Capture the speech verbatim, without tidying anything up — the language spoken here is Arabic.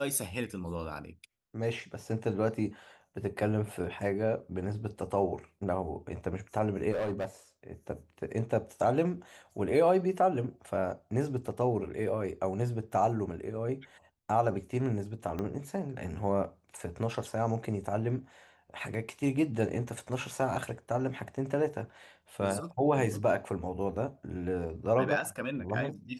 سهلت الموضوع ده عليك. ماشي، بس انت دلوقتي بتتكلم في حاجة بنسبة تطور. لو انت مش بتتعلم ال إيه آي بس، انت بت... انت بتتعلم وال إيه آي بيتعلم، فنسبة تطور ال إيه آي او نسبة تعلم ال إيه آي اعلى بكتير من نسبة تعلم الانسان، لان هو في اتناشر ساعة ممكن يتعلم حاجات كتير جدا. انت في اتناشر ساعة اخرك تتعلم حاجتين تلاتة، بالظبط فهو بالظبط. هيسبقك في الموضوع ده لدرجة هيبقى اذكى منك والله. عادي، دي